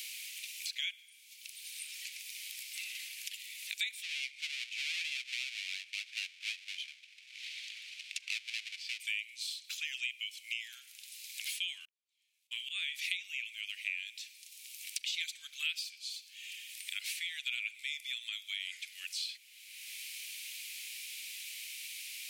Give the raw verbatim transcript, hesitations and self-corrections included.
It's good. I think for the majority of my life, I've had good vision. I've been able to see things clearly both near and far. My wife, Haley, on the other hand, she has to wear glasses, and I fear that I may be on my way towards